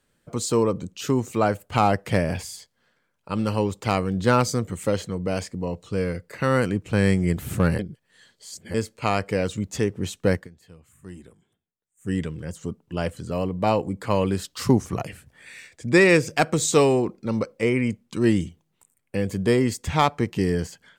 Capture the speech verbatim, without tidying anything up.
Episode of the Truth Life Podcast. I'm the host, Tyron Johnson, professional basketball player, currently playing in France. In this podcast, we take respect until freedom. Freedom, that's what life is all about. We call this Truth Life. Today is episode number eighty-three, and today's topic is